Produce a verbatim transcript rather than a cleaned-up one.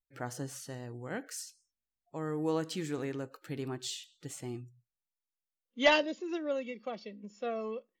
process uh, works? Or will it usually look pretty much the same? Yeah, this is a really good question. So